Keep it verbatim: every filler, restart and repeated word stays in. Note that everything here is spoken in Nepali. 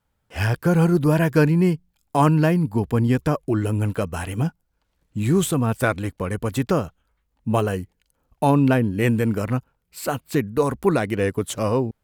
ह्याकरहरूद्वारा गरिने अनलाइन गोपनीयता उल्लङ्घनका बारेमा यो समाचार लेख पढेपछि त मलाई अनलाइन लेनदेन गर्न साँच्चै डर पो लागिरहेको छ हौ।